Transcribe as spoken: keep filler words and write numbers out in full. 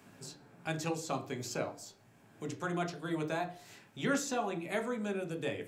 until something sells. Would you pretty much agree with that? You're selling every minute of the day.